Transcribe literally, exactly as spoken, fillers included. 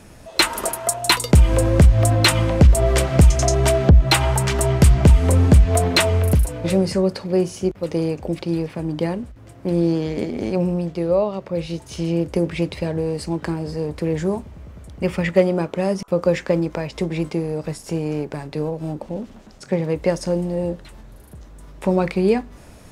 Je me suis retrouvée ici pour des conflits familiaux. Et ils m'ont mis dehors. Après, j'étais obligée de faire le cent quinze tous les jours. Des fois, je gagnais ma place. Des fois, quand je ne gagnais pas, j'étais obligée de rester ben, dehors, en gros. Parce que j'avais personne pour m'accueillir.